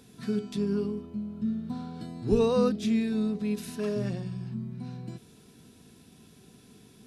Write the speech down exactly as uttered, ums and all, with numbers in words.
could do. Would you be fair?